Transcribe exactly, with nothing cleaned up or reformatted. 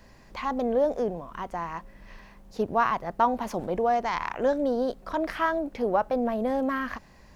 ถ้าเป็นเรื่องอื่นหมออาจจะคิดว่าอาจจะต้องผสมไปด้วยแต่เรื่องนี้ค่อนข้างถือว่าเป็นไมเนอร์มากค่ะ